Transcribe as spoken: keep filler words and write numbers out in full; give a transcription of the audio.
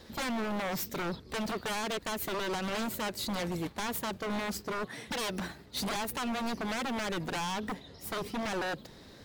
Genul nostru, pentru că are casele la noi în sat și ne-a vizitat satul nostru, trebuie. Și de asta am venit cu mare, mare drag să-i fim alături.